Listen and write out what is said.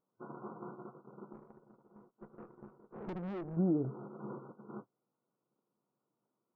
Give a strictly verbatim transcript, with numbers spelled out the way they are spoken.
Сергей Гурин.